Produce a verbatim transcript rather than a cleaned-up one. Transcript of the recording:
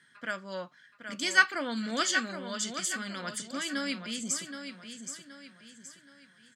Zapravo, gdje zapravo možemo uložiti svoj novac, u koji novi biznis,